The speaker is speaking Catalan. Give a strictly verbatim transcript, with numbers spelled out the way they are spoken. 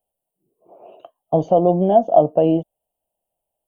Els alumnes, el país.